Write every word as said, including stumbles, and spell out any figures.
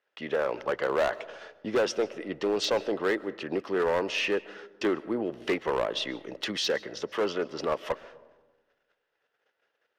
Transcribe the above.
you down, like Iraq. You guys think that you're doing something great with your nuclear arms shit? Dude, we will vaporize you in two seconds. The president does not fuck...